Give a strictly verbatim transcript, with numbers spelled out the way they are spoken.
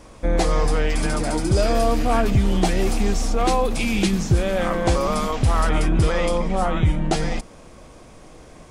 I love how you make it so easy. I love how you make it.